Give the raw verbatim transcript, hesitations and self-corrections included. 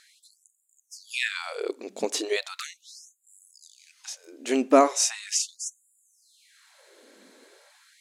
euh, continuer dedans. D'une part, c'est